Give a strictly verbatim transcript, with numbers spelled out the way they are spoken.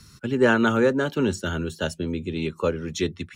ولی در نهایت نتونسته هنوز تصمیم بگیره یه کاری رو جدی